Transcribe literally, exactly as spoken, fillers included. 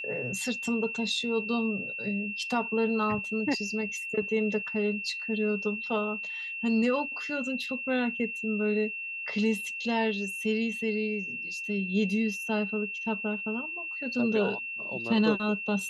e, sırtımda taşıyordum. E, kitapların altını çizmek istediğimde kalem çıkarıyordum falan. Hani ne okuyordun çok merak ettim, böyle klasikler, seri seri işte yedi yüz sayfalık kitaplar falan mı okuyordun Tabii da on, onları da fena oku- atmaz.